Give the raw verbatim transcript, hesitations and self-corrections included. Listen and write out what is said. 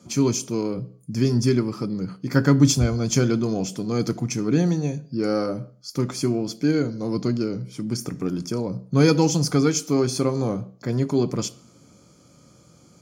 Получилось, что две недели выходных. И как обычно я вначале думал, что ну это куча времени, я столько всего успею, но в итоге все быстро пролетело. Но я должен сказать, что все равно каникулы прошли